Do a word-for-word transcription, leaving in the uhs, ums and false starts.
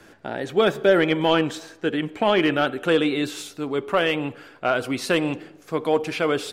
Uh, it's worth bearing in mind that implied in that clearly is that we're praying uh, as we sing for God to show us